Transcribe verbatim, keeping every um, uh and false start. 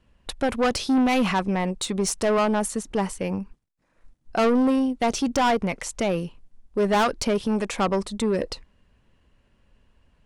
but what he may have meant to bestow on us his blessing, only that he died next day, without taking the trouble to do it.